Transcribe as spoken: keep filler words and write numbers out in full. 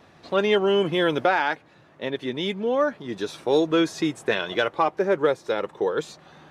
Plenty of room here in the back, and if you need more, you just fold those seats down. You got to pop the headrests out, of course,